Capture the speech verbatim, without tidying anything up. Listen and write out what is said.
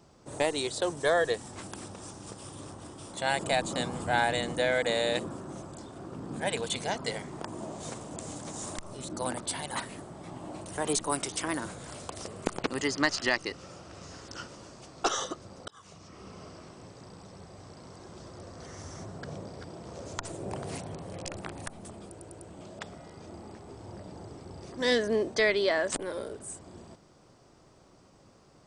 Betty, you're so dirty. Trying to catch him riding dirty. Freddy, what you got there? He's going to China. Freddy's going to China with his Mets jacket. His dirty ass nose.